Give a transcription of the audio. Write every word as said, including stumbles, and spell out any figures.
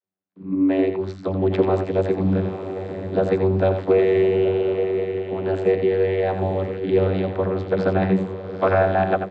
Me gustó mucho más que la segunda. La segunda fue una serie de amor y odio por los personajes. Ahora la, la